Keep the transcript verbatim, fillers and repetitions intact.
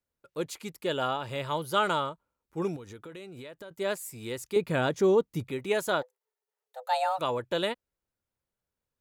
अचकीत केलां हें हांव जाणां, पूण म्हजेकडेन येता त्या सी.एस.के. खेळाच्यो तिकेटी आसात. तुका येवंक आवडटलें?